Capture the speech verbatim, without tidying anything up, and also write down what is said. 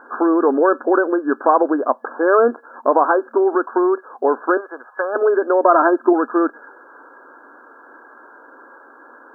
recruit, or more importantly, you're probably a parent of a high school recruit, or friends and family that know about a high school recruit,